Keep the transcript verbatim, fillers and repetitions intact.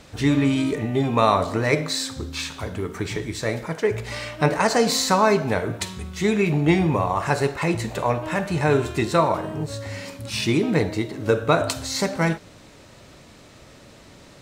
Julie Newmar's legs, which I do appreciate you saying, Patrick. And as a side note, Julie Newmar has a patent on pantyhose designs. She invented the butt separator.